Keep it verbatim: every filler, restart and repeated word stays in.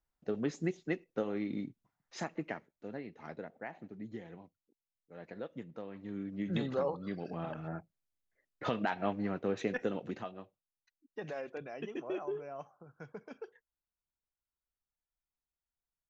Tôi mới sneak sneak tôi xách cái cặp, tôi thấy điện thoại, tôi đặt Grab tôi đi về đúng không. Gọi là cả lớp nhìn tôi như như như, thần, như một uh, thần đàn ông, nhưng mà tôi xem tôi là một vị thần không. Trên đời tôi nể nhất mỗi ông thôi không.